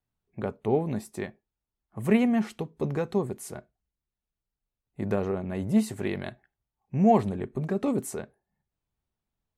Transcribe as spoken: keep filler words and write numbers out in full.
готовности, время, чтобы подготовиться. И даже найдись время, можно ли подготовиться?